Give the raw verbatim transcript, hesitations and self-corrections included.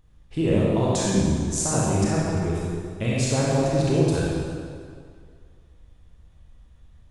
Here are two sadly tampered with. Aim strangled his daughter.